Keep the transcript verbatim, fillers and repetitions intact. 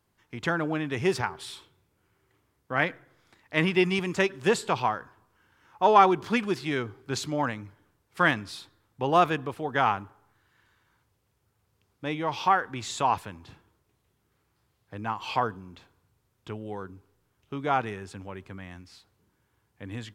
He turned and went into his house, right? And he didn't even take this to heart. Oh, I would plead with you this morning, friends, beloved before God, may your heart be softened and not hardened toward who God is and what He commands and His